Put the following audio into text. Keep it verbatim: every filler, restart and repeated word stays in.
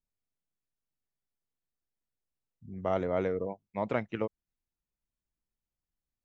Vale, vale, bro. No, tranquilo.